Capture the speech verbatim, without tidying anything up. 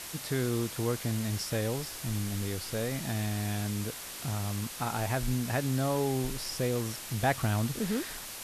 to to work in, in sales in, in the U S A, and um, I, I hadn't had no sales background. Mm-hmm.